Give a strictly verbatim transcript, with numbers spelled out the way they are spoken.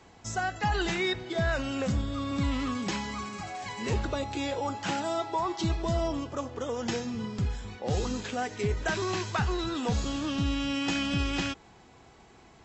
សាកាលីបយ៉ាងនឹងនៅក្បែរគេអូនថាបងជាបងប្រុសប្រលឹងអូនខ្លាចគេដឹងបាក់មុខ